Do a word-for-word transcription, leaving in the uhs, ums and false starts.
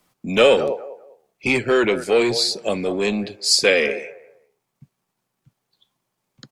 No, he heard a voice on the wind say,